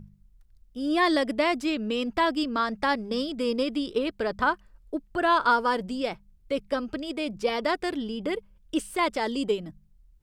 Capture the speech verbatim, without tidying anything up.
इ'यां लगदा ऐ जे मेह्नता गी मानता नेईं देने दी एह् प्रथा उप्परा आवा 'रदी ऐ ते कंपनी दे जैदातर लीडर इस्सै चाल्ली दे न।